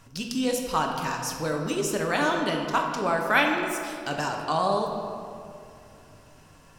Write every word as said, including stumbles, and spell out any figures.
Geekiest podcast, where we sit around and talk to our friends about all